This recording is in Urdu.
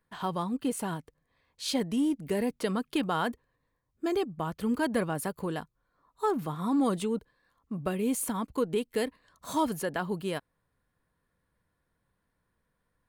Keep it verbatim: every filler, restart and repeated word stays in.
ہواؤں کے ساتھ شدید گرج چمک کے بعد میں نے باتھ روم کا دروازہ کھولا اور وہاں موجود بڑے سانپ کو دیکھ کر خوف زدہ ہو گیا۔